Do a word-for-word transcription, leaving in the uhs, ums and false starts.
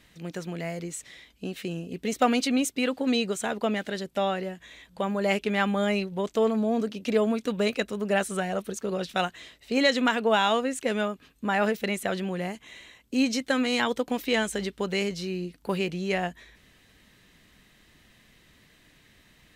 muitas mulheres, enfim, e principalmente me inspiro comigo, sabe, com a minha trajetória, com a mulher que minha mãe botou no mundo, que criou muito bem, que é tudo graças a ela, por isso que eu gosto de falar, filha de Margot Alves, que é meu maior referencial de mulher, e de também autoconfiança, de poder, de correria.